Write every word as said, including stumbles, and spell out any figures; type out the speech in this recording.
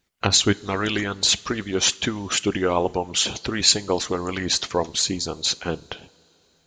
As with Marillion's previous two studio albums, three singles were released from "Seasons End".